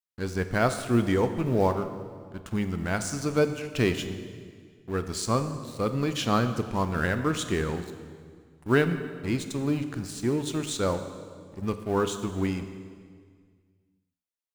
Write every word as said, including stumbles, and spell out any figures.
as they passed through the open water between the masses of vegetation, where the sun suddenly shines upon their amber scales, Grim hastily conceals herself in the forest of weed.